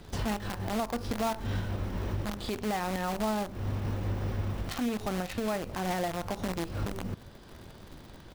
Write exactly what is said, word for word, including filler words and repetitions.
ใช่ค่ะแล้วเราก็คิดว่าเราคิดแล้วนะว่าถ้ามีคนมาช่วยอะไรอะไรมันก็คงดีขึ้น